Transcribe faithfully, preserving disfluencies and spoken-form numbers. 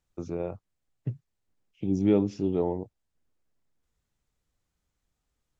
Kız ya. Frisbee alıştıracağım onu.